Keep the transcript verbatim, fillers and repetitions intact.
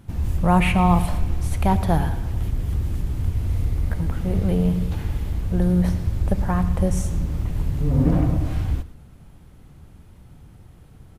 rush off, scatter, completely lose the practice.